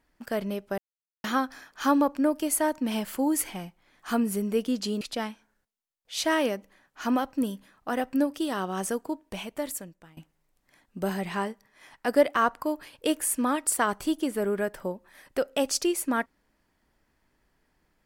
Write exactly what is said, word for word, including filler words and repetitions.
करने पर जहाँ हम अपनों के साथ महफूज हैं, हम जिंदगी जीना चाहें, शायद हम अपनी और अपनों की आवाज़ों को बेहतर सुन पाएं। बहरहाल, अगर आपको एक स्मार्ट साथी की ज़रूरत हो तो एच टी स्मार्ट